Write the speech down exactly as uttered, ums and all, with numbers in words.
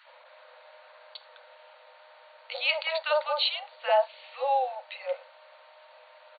Если что случится, супер.